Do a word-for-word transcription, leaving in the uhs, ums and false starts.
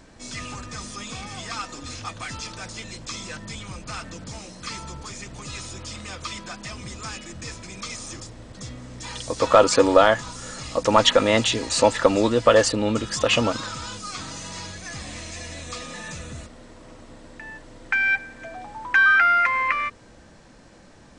Que portão foi enviado. A partir daquele dia tenho andado com Cristo, pois reconheço que minha vida é um milagre desde o início. Ao tocar o celular, automaticamente o som fica mudo e aparece o número que está chamando.